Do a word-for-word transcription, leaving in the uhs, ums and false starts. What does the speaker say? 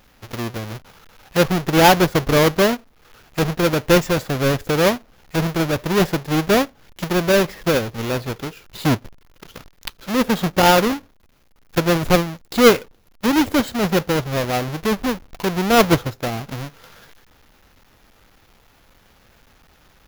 Έχουν τριάντα στο πρώτο, έχουν τριάντα τέσσερα στο δεύτερο, έχουν τριάντα τρία στο τρίτο και τριάντα έξι χρέος. Μιλάς για τους χιτ. Σου λέει θα σου πάρουν, θα, θα, και δεν έχει τόσο σημασία πόσο θα βάλουν, γιατί έχουν κοντινά ποσοστά. Mm-hmm.